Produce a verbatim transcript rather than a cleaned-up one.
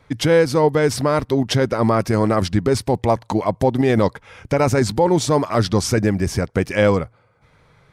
ČSOB Smart účet a máte ho navždy bez poplatku a podmienok. Teraz aj s bonusom až do sedemdesiatpäť eur.